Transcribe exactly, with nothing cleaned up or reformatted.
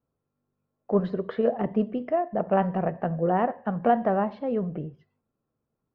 Construcció atípica de planta rectangular amb planta baixa i un pis.